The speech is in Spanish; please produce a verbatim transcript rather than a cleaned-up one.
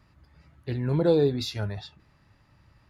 El número de divisiones.